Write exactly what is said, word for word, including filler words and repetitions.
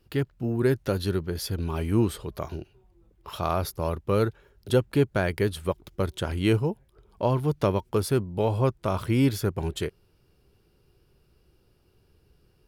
کہ پورے تجربے سے مایوس ہوتا ہوں، خاص طور پر جب کہ پیکیج وقت پر چاہیے ہو اور وہ توقع سے بہت تاخیر سے پہنچے۔